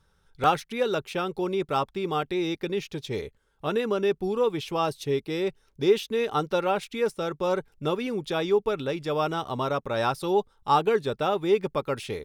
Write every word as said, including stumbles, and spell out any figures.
રાષ્ટ્રીય લક્ષ્યાંકોની પ્રાપ્તિ માટે એકનિષ્ઠ છે અને મને પૂરો વિશ્વાસ છે કે દેશને આંતરરાષ્ટ્રીય સ્તર પર નવી ઊંચાઈઓ પર લઈ જવાના અમારા પ્રયાસો આગળ જતા વેગ પકડશે.